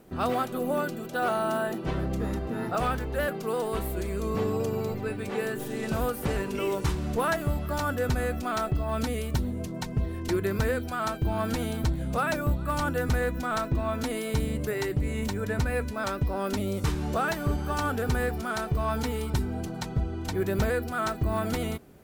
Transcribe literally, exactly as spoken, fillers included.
I want to hold you tight, I want to take close to you. Baby girl, see no say no. Why you can't they make my commit? You they make my commit. Why you can't they make my commit? Baby, you they make my commit. Why you can't they make my commit? You they make my commit.